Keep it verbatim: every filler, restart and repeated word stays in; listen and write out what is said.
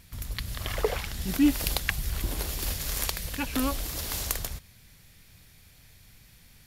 Youpi, cherche-le.